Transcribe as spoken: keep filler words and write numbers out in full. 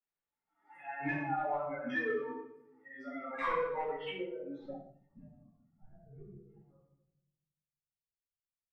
And now what I'm going to do is I'm going to put it over here in this.